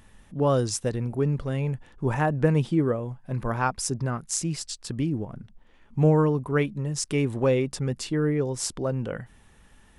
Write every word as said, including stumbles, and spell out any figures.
was that in Gwynplaine, who had been a hero, and perhaps had not ceased to be one, moral greatness gave way to material splendor.